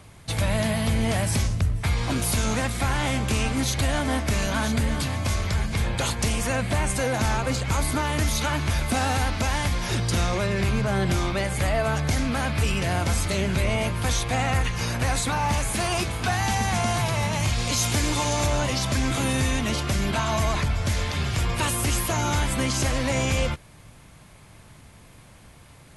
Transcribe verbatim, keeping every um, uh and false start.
Und zu der feinen Gegenstürme gerannt. Doch diese Weste hab ich aus meinem Schrank verbannt. Traue lieber nur mir selber immer wieder, was den Weg versperrt, der schmeiß ich weg. Ich bin rot, ich bin grün, ich bin blau, was ich sonst nicht erlebe.